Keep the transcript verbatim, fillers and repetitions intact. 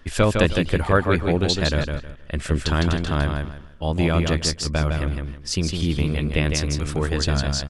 He felt that he could hardly hold his head up, and from time to time, all the objects about him seemed heaving and dancing before his eyes.